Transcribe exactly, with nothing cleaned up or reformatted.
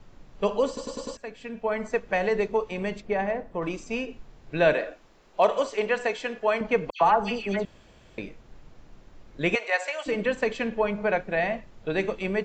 तो उस intersection point से पहले देखो इमेज क्या है, थोड़ी सी ब्लर है, और उस इंटरसेक्शन पॉइंट के बाद ही इमेज है। लेकिन जैसे ही उस इंटरसेक्शन पॉइंट पे रख रहे हैं तो देखो इमेज